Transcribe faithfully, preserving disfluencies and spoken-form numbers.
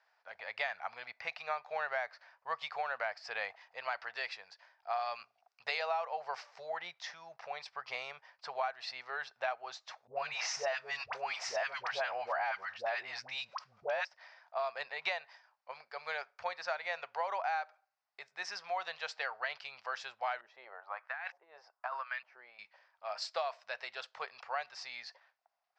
Again, I'm going to be picking on cornerbacks, rookie cornerbacks today in my predictions. Um, they allowed over forty-two points per game to wide receivers. That was twenty-seven point seven percent over average. That is the best. Um, and again, I'm, I'm going to point this out again. The Broto app, it, this is more than just their ranking versus wide receivers. Like, that is elementary uh, stuff that they just put in parentheses